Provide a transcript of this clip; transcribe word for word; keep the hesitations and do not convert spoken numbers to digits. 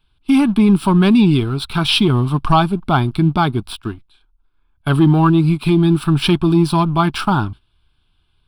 He had been for many years cashier of a private bank in Baggot Street. Every morning he came in from Chapelizod by tram.